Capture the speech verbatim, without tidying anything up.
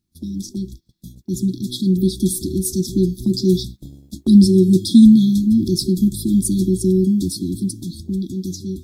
für uns das mit Abstand Wichtigste ist, dass wir wirklich unsere Routinen haben, dass wir gut für uns selber sorgen, dass wir auf uns achten und dass wir